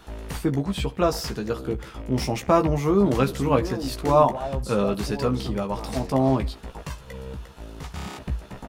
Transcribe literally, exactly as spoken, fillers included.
fait beaucoup sur place, c'est-à-dire que on change pas d'enjeu, on reste toujours avec cette histoire euh, de cet homme qui va avoir trente ans et qui...